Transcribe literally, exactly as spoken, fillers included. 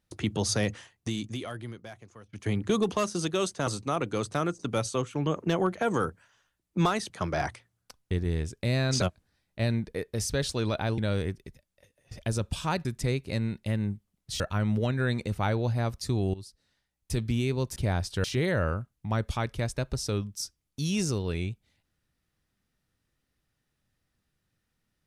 people say the the argument back and forth between Google Plus is a ghost town. It's not a ghost town. It's the best social no- network ever. MySpace come back. It is, and so. and especially I you know it, it, as a pod to take and and sure, I'm wondering if I will have tools to be able to cast or share my podcast episodes easily.